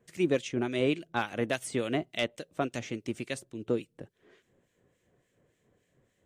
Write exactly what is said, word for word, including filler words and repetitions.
scriverci una mail a redazione at fantascientificast punto it.